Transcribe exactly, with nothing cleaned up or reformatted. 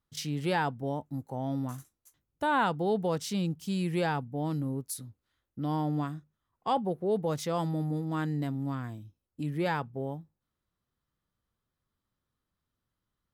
ụbọchị iri abụọ nke ọnwa. Taa bụ ụbọchị nke iri abụọ na otu n'ọnwa. Ọ bụkwa ụbọchị ọmụmụ nwanne m nwaanyị. iri abụọ